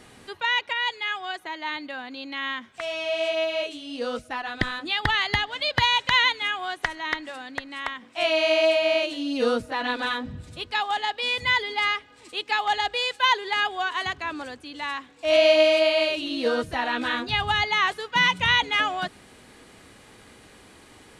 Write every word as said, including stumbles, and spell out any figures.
Tupaka na wosalando nina. Eh yo sarama. Nyewala wudi beka na wosalando nina. Eh yo sarama. Ika wala bi nalula. Ika wala bi falula wo alaka molotila. Eh yo sarama. Nyewala tupaka na